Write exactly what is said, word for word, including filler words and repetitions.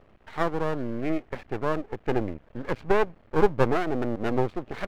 حاضرة لاحتضان التلاميذ. الاسباب ربما انا ما وصلت لحد